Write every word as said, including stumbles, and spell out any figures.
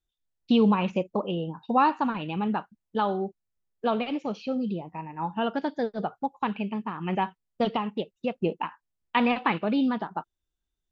ฮิล mindset ตัวเองอะเพราะว่าสมัยเนี้ยมันแบบเราเราเล่นโซเชียลมีเดียกันอะเนาะแล้วเราก็จะเจอแบบพวกคอนเทนต์ต่างๆมันจะเจอการเปรียบเทียบเยอะอะอันเนี้ยป่านก็ได้ยินมาจากแบบ